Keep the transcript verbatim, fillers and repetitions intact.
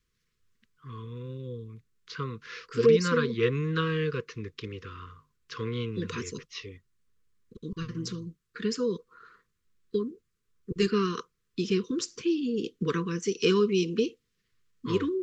어, 참, 우리나라 그래서, 옛날 같은 느낌이다. 정이 어, 있는 게, 맞아. 그치? 어, 음, 완전. 그래서, 어, 내가 이게 홈스테이, 뭐라고 하지? 에어비앤비? 어. 이런